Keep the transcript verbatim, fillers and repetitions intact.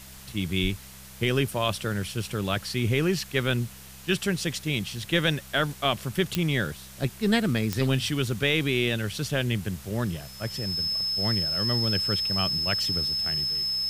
T V. Haley Foster and her sister Lexi. Haley's given, just turned sixteen. She's given every, uh, for fifteen years. Like, isn't that amazing? So when she was a baby and her sister hadn't even been born yet. Lexi hadn't been born yet. I remember when they first came out and Lexi was a tiny baby.